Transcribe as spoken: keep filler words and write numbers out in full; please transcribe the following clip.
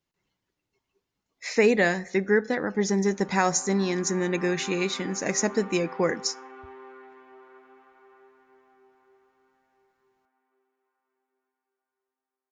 Fatah, the group that represented the Palestinians in the negotiations, accepted the accords.